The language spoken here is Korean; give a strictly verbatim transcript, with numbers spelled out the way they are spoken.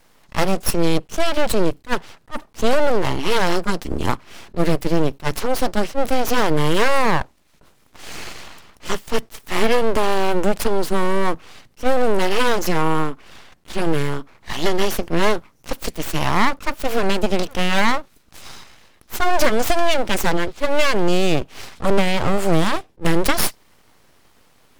아래층에 피해를 주니까 꼭 비오는 날 해야 하거든요. 노래 들으니까 청소도 힘들지 않아요? 아파트 베란다 물 청소 비오는 날 해야죠. 그러네요. 얼른 하시고요. 커피 드세요. 커피 보내드릴게요. 송정숙님께서는 현미 언니 오늘 오후에 면접